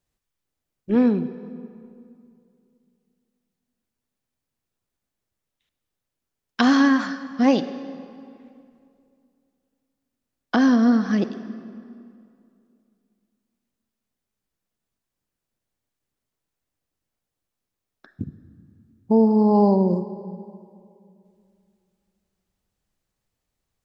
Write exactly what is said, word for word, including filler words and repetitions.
うん。ああ、はい。ああああ、はい。おお。